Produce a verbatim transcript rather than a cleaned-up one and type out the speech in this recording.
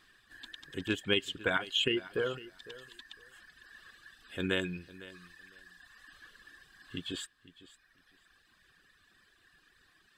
It just makes a back shape there. And then, and then you just, you just